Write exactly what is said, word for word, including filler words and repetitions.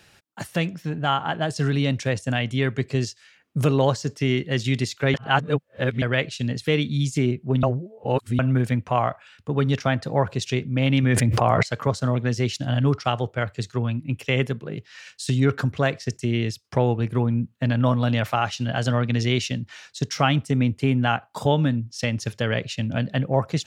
I think that, that that's a really interesting idea, because velocity, as you described, at the direction, it's very easy when you're one moving part, but when you're trying to orchestrate many moving parts across an organization, and I know TravelPerk is growing incredibly, so your complexity is probably growing in a non-linear fashion as an organization. So trying to maintain that common sense of direction and, and orchestrate